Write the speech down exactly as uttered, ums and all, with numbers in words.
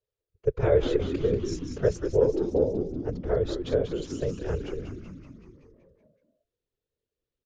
The parish includes Prestwold Hall and Parish Church Saint Andrew.